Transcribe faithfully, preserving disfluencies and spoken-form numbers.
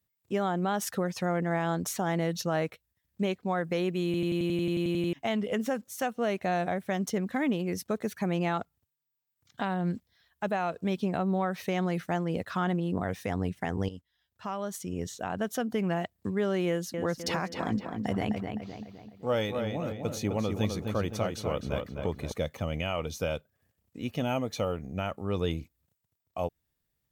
Elon Musk who are throwing around signage like "Make More Baby" and and stuff, stuff like uh, our friend Tim Carney, whose book is coming out um, about making a more family-friendly economy, more family-friendly policies. Uh, that's something that really is yes, worth yes, tackling, yes, I, think. I think. I think. I think. Right. right. One of, but see, one of the things that Carney talks about in that book he's got coming out is that the economics are not really